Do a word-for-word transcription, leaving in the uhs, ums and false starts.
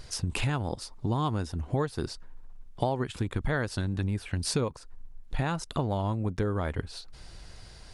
some camels, llamas, and horses, all richly caparisoned in eastern silks, passed along with their riders.